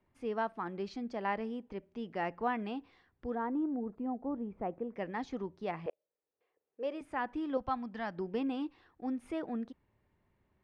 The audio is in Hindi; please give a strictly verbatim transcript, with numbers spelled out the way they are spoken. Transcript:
सेवा फाउंडेशन चला रही तृप्ति गायकवाड़ ने पुरानी मूर्तियों को रिसाइकिल करना शुरू किया है। मेरे साथी लोपामुद्रा दुबे ने उनसे उनकी